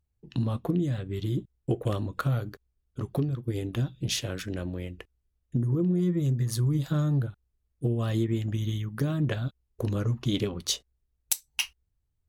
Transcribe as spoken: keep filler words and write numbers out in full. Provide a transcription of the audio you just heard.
makumi abiri okwamukaaga rukumi rwenda nshanju na mwenda niwe mwebembezi w'ihanga owayebembeire Uganda kumara obwire bukye.